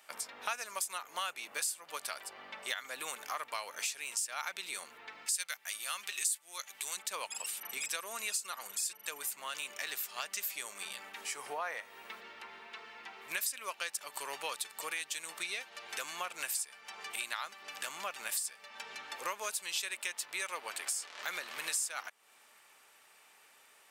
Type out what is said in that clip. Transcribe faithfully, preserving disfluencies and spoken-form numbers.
هذا المصنع ما بي بس روبوتات يعملون أربعة وعشرين ساعة باليوم سبع أيام بالأسبوع دون توقف، يقدرون يصنعون ستة وثمانين ألف هاتف يوميا. شو هواية. بنفس الوقت اكو روبوت بكوريا الجنوبية دمر نفسه، اي نعم دمر نفسه، روبوت من شركة بير روبوتكس عمل من الساعة